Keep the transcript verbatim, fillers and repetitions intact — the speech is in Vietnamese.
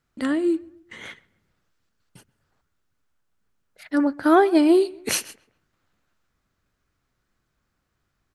Đấy, sao mà khó vậy?